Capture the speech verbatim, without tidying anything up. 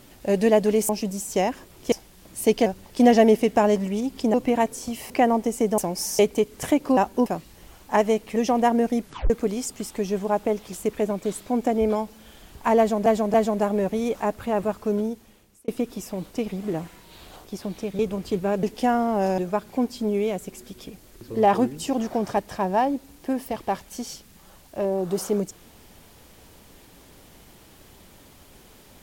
de l'adolescent judiciaire, c'est quelqu'un qui n'a jamais fait parler de lui, qui n'a coopératif, aucun antécédent, a été très coopératif avec le gendarmerie de police, puisque je vous rappelle qu'il s'est présenté spontanément à la gendarmerie après avoir commis ces faits qui sont terribles, qui sont terribles, dont il va quelqu'un euh, devoir continuer à s'expliquer. La rupture du contrat de travail peut faire partie euh, de ces motifs.